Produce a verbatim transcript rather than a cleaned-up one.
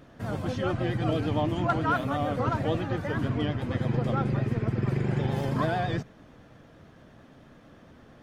खुशी होती है कि नौजवानों को जो है ना पॉजिटिव सरगर्मियाँ करने का मौका मिलता है। तो मैं इस